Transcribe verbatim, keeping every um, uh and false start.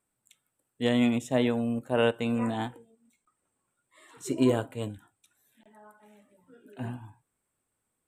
Yan yung isa yung karating na si Iyakin. Ah.